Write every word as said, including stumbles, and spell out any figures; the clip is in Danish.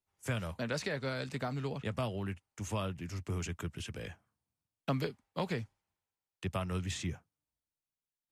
Fair nok. Men der skal jeg gøre alt det gamle lort. Ja, bare roligt. Du, får, du behøver ikke købe det tilbage. Okay. Det er bare noget, vi siger.